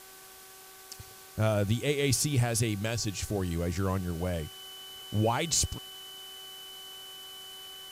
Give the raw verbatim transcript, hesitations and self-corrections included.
Uh, the A A C has a message for you as you're on your way. Widespread.